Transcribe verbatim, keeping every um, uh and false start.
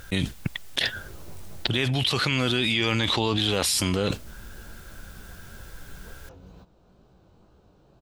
Red Bull takımları iyi örnek olabilir aslında.